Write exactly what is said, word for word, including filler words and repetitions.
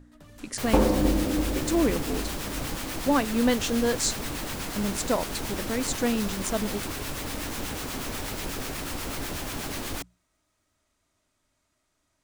he exclaimed. Pictorial board? Why, you mentioned that... and then stopped with a very strange and sudden...